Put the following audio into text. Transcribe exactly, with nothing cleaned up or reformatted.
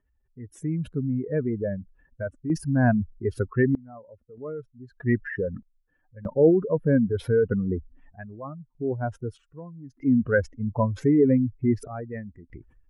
It seems to me evident that this man is a criminal of the worst description, an old offender certainly, and one who has the strongest interest in concealing his identity.